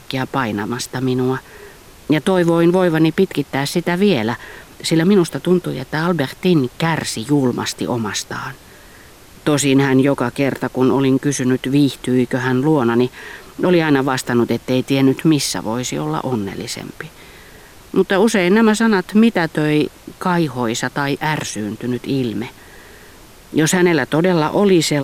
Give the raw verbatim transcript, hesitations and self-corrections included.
äkkiä painamasta minua, ja toivoin voivani pitkittää sitä vielä, sillä minusta tuntui, että Albertine kärsi julmasti omastaan. Tosin hän joka kerta, kun olin kysynyt, viihtyikö hän luonani, oli aina vastannut, ettei tiennyt, missä voisi olla onnellisempi. Mutta usein nämä sanat mitätöi kaihoisa tai ärsyyntynyt ilme. Jos hänellä todella oli se